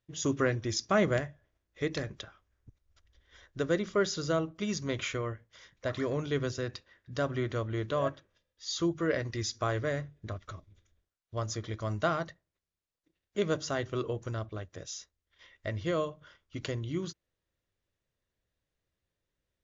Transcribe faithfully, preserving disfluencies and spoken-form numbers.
super N T spyware, hit enter. The very first result, please make sure that you only visit w w w dot super N T spyware dot com. Once you click on that, a website will open up like this. And here you can use